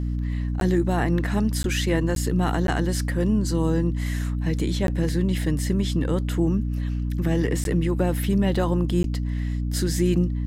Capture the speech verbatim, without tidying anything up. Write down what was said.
alle über einen Kamm zu scheren, dass immer alle alles können sollen, halte ich ja persönlich für einen ziemlichen Irrtum, weil es im Yoga viel mehr darum geht, zu sehen,